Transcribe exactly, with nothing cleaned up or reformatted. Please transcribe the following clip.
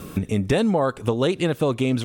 In Denmark, the late N F L games